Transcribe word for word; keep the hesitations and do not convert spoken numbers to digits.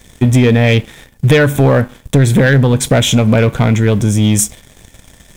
the D N A. Therefore, there's variable expression of mitochondrial disease.